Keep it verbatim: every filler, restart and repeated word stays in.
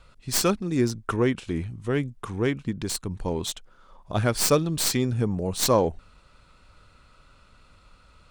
He certainly is greatly, very greatly discomposed. I have seldom seen him more so.